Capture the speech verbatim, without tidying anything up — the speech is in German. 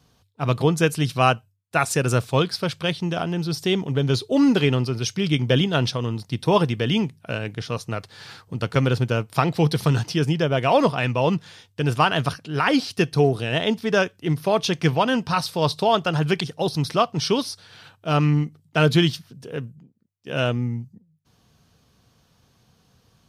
Aber grundsätzlich war das ja das Erfolgsversprechende an dem System. Und wenn wir es umdrehen und uns das Spiel gegen Berlin anschauen und die Tore, die Berlin äh, geschossen hat, und da können wir das mit der Fangquote von Matthias Niederberger auch noch einbauen, denn es waren einfach leichte Tore. Ne? Entweder im Vorcheck gewonnen, Pass vors Tor und dann halt wirklich aus dem Slot ein Schuss. Ähm, dann natürlich äh, ähm,